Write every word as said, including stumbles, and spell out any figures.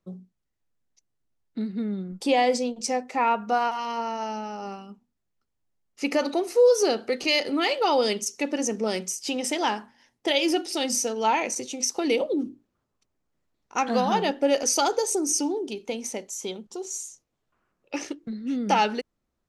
Uhum. que a gente acaba ficando confusa, porque não é igual antes. Porque, por exemplo, antes tinha, sei lá, três opções de celular, você tinha que escolher um. Agora, Aham. por- só da Samsung tem setecentos Uhum. tablets.